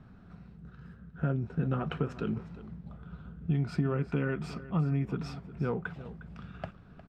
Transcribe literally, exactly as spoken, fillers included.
and, and not twisted. You can see right there, it's underneath its yoke.